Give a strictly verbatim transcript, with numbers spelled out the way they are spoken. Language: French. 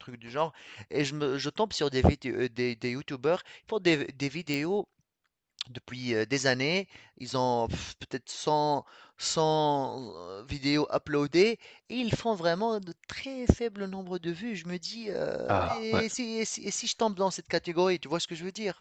trucs du genre, et je me, je tombe sur des vidéos, des, des youtubeurs qui font des, des vidéos depuis euh, des années. Ils ont pff, peut-être cent cent euh, vidéos uploadées et ils font vraiment de très faible nombre de vues. Je me dis, euh, Ah, ouais. et si, et si, et si je tombe dans cette catégorie, tu vois ce que je veux dire?